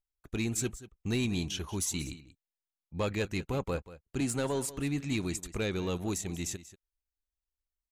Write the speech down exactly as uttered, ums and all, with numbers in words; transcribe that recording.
Принцип наименьших усилий. Богатый папа признавал справедливость правила восемьдесят